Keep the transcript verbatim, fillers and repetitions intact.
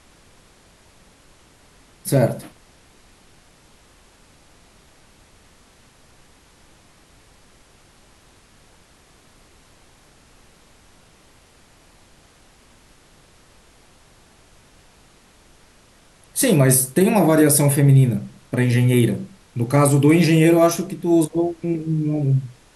Certo. Sim, mas tem uma variação feminina para engenheira. No caso do engenheiro, eu acho que tu usou um, um- um